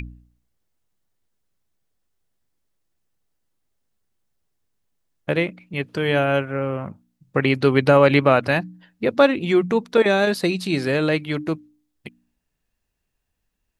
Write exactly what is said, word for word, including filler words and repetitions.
अरे ये तो यार अ, बड़ी दुविधा वाली बात है। ये पर यूट्यूब तो यार सही चीज़ है, लाइक यूट्यूब।